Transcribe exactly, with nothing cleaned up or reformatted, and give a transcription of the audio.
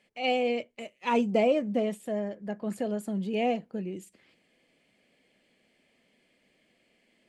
É, é, a ideia dessa da constelação de Hércules